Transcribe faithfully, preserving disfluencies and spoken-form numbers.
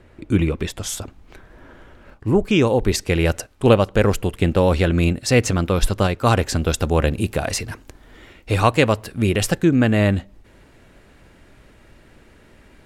yliopistossa. Lukio-opiskelijat tulevat perustutkinto-ohjelmiin seitsemäntoista tai kahdeksantoista vuoden ikäisinä. He hakevat viidestä kymmeneen